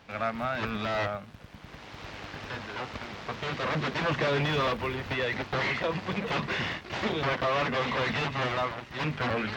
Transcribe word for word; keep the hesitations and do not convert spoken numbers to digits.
programa en la... Por cierto, repetimos que ha venido la policía y que estamos a punto de acabar con cualquier programación, pero...